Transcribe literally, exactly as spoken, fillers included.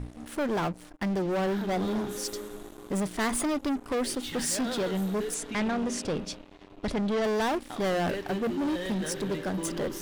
for love and the world well lost is a fascinating course of procedure in books and on the stage, but in real life there are a good many things to be considered.